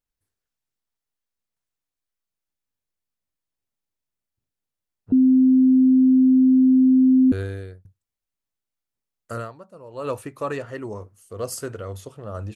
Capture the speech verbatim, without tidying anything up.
آه، انا عامه والله لو في قريه حلوه في راس سدر او سخنه ما عنديش